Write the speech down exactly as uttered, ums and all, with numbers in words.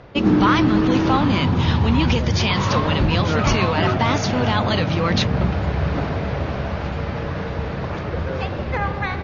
Bi-monthly phone-in when you get the chance to win a meal for two at a fast food outlet of your choice.